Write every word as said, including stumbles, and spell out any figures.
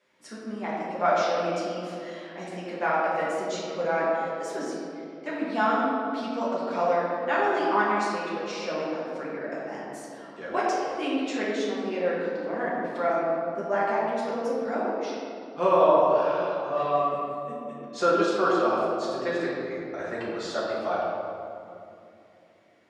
It's with me. I think about Shoya Teef. I think about events that she put on. This was there were young people of color, not only on your stage, but showing up for your events. Yeah. What do you think traditional theater could learn from the Black Actors Guild's approach? Oh, um, so just first off, statistically, I think it was seventy-five